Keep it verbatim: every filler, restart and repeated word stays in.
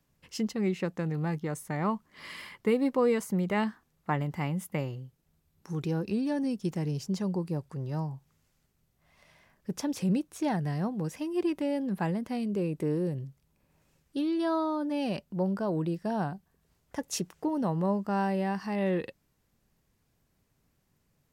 신청해 주셨던 음악이었어요. 데이비드 보이였습니다. 발렌타인스 데이. 무려 일 년을 기다린 신청곡이었군요. 참 재밌지 않아요? 뭐 생일이든 발렌타인데이든 일 년에 뭔가 우리가 딱 짚고 넘어가야 할